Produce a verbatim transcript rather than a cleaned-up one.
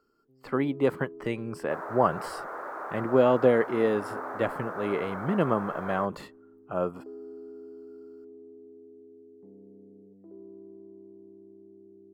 three different things at once. And while there is definitely a minimum amount of